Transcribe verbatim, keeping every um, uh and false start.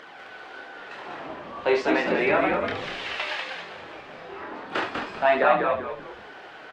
Place them into the oven. Kind of.